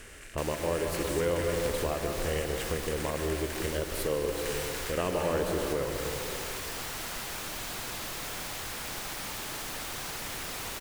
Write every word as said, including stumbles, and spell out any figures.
I'm an artist as well. That's why I've been paying and sprinkling my music in episodes. But I'm an artist as well.